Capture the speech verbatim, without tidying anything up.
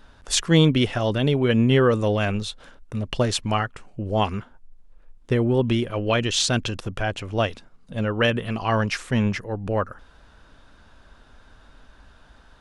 the screen be held anywhere nearer the lens than the place marked one, there will be a whitish center to the patch of light and a red and orange fringe or border.